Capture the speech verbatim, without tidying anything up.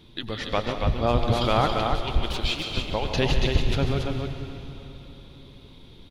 Überspannung waren gefragt und mit verschiedenen Bautechniken verwirrt.